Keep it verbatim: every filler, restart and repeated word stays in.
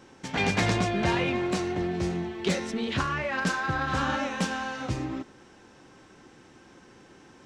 Life gets me higher.